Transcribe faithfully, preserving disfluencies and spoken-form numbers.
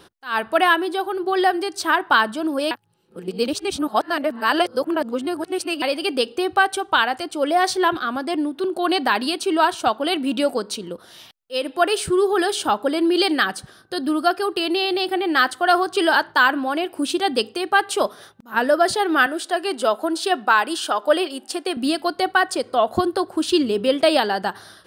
তারপরে আমি যখন বললাম যে ছাড় পাঁচজন হয়ে আর এদিকে দেখতেই পাচ্ছ পাড়াতে চলে আসলাম, আমাদের নতুন কনে দাঁড়িয়েছিল আর সকলের ভিডিও করছিল। এরপরে শুরু হলো সকলের মিলে নাচ। তো দুর্গাকেও টেনে এনে এখানে নাচ করা হচ্ছিল আর তার মনের খুশিটা দেখতেই পাচ্ছ। ভালোবাসার মানুষটাকে যখন সে বাড়ির সকলের ইচ্ছেতে বিয়ে করতে পারছে তখন তো খুশির লেভেলটাই আলাদা।